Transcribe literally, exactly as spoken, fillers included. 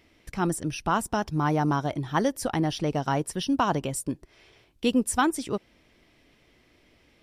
kam es im Spaßbad Maja Mare in Halle zu einer Schlägerei zwischen Badegästen. Gegen zwanzig Uhr